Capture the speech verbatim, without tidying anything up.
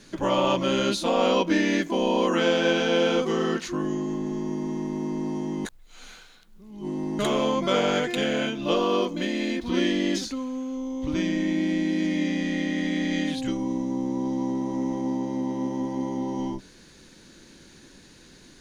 I promise I'll be forever true. Come back and love me, please, please do.